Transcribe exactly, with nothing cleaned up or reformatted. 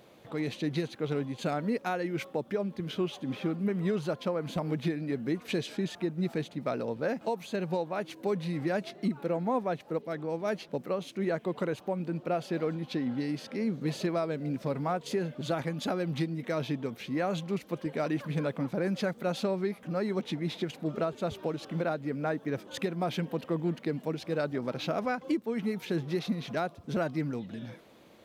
Jako jeszcze dziecko z rodzicami, ale już po piątym, szóstym, siódmym już zacząłem samodzielnie być przez wszystkie dni festiwalowe, obserwować, podziwiać i promować, propagować. Po prostu jako korespondent prasy rolniczej i wiejskiej wysyłałem informacje, zachęcałem dziennikarzy do przyjazdu, spotykaliśmy się na konferencjach prasowych, no i oczywiście współpraca z Polskim Radiem, najpierw z Kiermaszem pod Kogutkiem, Polskie Radio Warszawa i później przez dziesięć lat z Radiem Lublin.